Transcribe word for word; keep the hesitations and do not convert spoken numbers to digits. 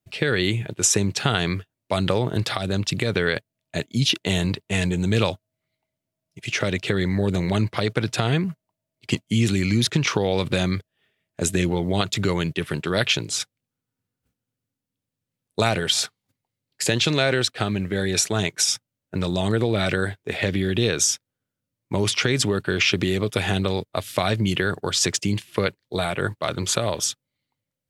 carry at the same time, bundle and tie them together at each end and in the middle. If you try to carry more than one pipe at a time, you can easily lose control of them as they will want to go in different directions. Ladders. Extension ladders come in various lengths, and the longer the ladder, the heavier it is. Most trades workers should be able to handle a five meter or sixteen foot ladder by themselves.